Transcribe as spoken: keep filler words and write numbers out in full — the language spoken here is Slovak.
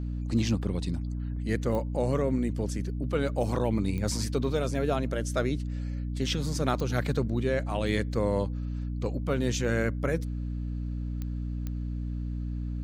knižnú prvotinu? Je to ohromný pocit, úplne ohromný. Ja som si to doteraz nevedel ani predstaviť. Tešil som sa na to, že aké to bude, ale je to, to úplne, že pred